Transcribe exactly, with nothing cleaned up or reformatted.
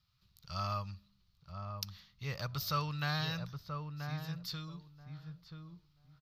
Um, um, yeah, episode nine, yeah, episode nine, season two, season two.